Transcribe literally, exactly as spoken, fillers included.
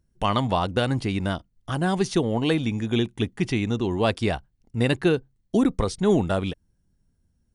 പണം വാഗ്ദാനം ചെയ്യുന്ന അനാവശ്യ ഓൺലൈൻ ലിങ്കുകളിൽ ക്ലിക്ക് ചെയ്യുന്നത് ഒഴിവാക്കിയാ നിനക്ക് ഒരു പ്രശ്നവും ഉണ്ടാവില്ല.